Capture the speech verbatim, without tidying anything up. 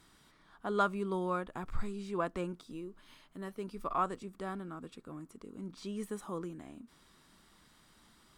I love you, Lord. I praise you. I thank you. And I thank you for all that you've done and all that you're going to do. In Jesus' holy name.